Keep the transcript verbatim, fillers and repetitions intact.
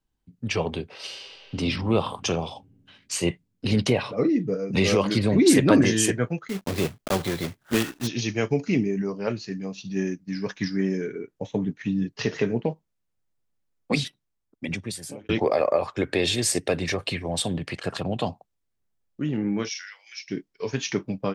genre de des joueurs, genre c'est l'Inter, Bah oui, bah, les bah, joueurs le... qu'ils ont, oui, c'est non, pas mais des, j'ai c'est bien compris. ok, ah, ok, ok, Mais j- j'ai bien compris, mais le Real, c'est bien aussi des, des joueurs qui jouaient euh, ensemble depuis très très longtemps. oui, mais du coup c'est ça. Du coup, Et- alors, alors que le P S G, c'est pas des joueurs qui jouent ensemble depuis très très longtemps. oui, mais moi, je, je te, en fait, je te compare